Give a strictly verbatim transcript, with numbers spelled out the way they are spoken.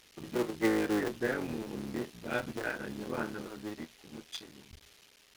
buryo bweruye. Diamond babyaranye abana babiri ku Muceri.